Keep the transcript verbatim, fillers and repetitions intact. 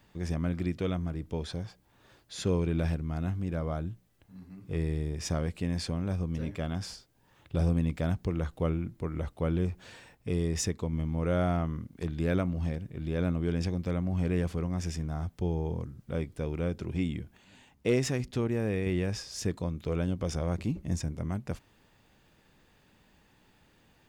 que se llama El Grito de las Mariposas, sobre las hermanas Mirabal. Uh-huh. Eh, ¿Sabes quiénes son? Las dominicanas, sí. las dominicanas por las, cual, por las cuales eh, se conmemora el Día de la Mujer, el Día de la No Violencia contra la Mujer. Ellas fueron asesinadas por la dictadura de Trujillo. Esa historia de ellas se contó el año pasado aquí, en Santa Marta.